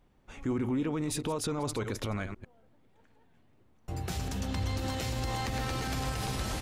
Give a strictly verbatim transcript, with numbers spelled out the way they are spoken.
и урегулирования ситуации на востоке страны.